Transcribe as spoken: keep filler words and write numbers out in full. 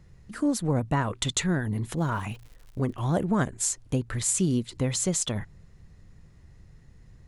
Eagles were about to turn and fly, when all at once they perceived their sister.